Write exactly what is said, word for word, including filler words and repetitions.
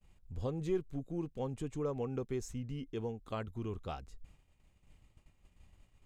ভঞ্জের পুকুর পঞ্চচূড়া মণ্ডপে সিডি এবং কাঠগুঁড়োর কাজ